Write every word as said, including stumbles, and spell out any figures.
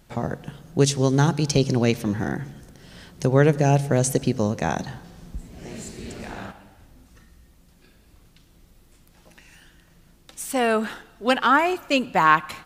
part, which will not be taken away from her. The word of God for us, the people of God. Thanks be to God. So when I think back